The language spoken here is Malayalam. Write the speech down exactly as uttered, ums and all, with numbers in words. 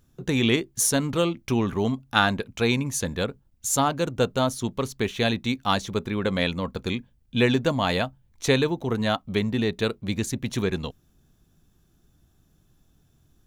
കൊൽക്കത്തയിലെ central tool room and training centre, Sagar Datta super speciality ആശുപത്രിയുടെ മേൽനോട്ടത്തിൽ ലളിതമായ, ചെലവുകുറഞ്ഞ വെന്റിലേറ്റർ വികസിപ്പിച്ചുവരുന്നു.